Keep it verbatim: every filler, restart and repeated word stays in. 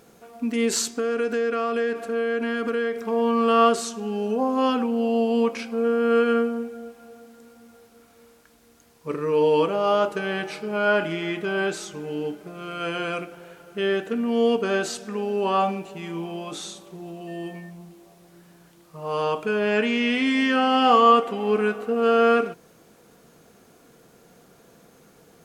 disperderà le tenebre con la sua luce. Rorate celi de super, et nubes pluant iustum. Aperiatur terra,